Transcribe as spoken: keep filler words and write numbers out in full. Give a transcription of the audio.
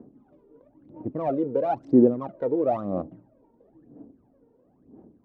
che prova a liberarsi della marcatura